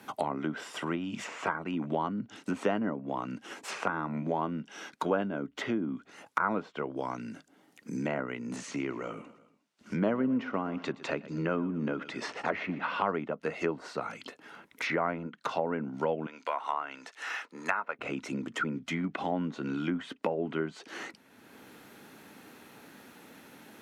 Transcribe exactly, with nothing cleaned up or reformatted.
Arlu three, Sally one, Zener one, Sam one, Gweno two, Alistair one, Merrin zero. Merrin tried to take no notice as she hurried up the hillside, giant Corrin rolling behind, navigating between dew ponds and loose boulders,